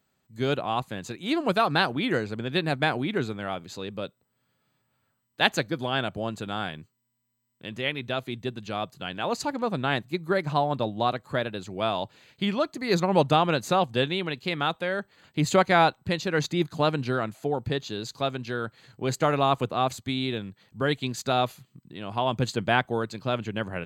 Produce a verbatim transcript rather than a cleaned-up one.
good offense. And even without Matt Wieters, I mean, they didn't have Matt Wieters in there, obviously, but that's a good lineup, one to nine. And Danny Duffy did the job tonight. Now let's talk about the ninth. Give Greg Holland a lot of credit as well. He looked to be his normal dominant self, didn't he? When he came out there, he struck out pinch hitter Steve Clevenger on four pitches. Clevenger was started off with off speed and breaking stuff. You know, Holland pitched him backwards, and Clevenger never had a